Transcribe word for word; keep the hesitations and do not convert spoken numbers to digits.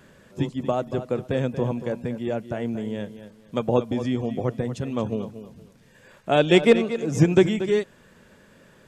किसी की बात जब करते हैं तो हम कहते हैं कि यार टाइम नहीं है, मैं बहुत बिजी हूँ, बहुत टेंशन में हूँ, लेकिन जिंदगी के